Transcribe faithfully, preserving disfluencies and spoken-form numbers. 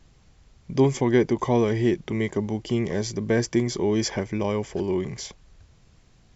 don't forget to call ahead to make A booking as the best things always have loyal followings